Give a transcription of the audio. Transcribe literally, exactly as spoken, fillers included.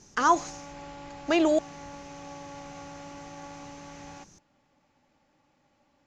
เอ้าไม่รู้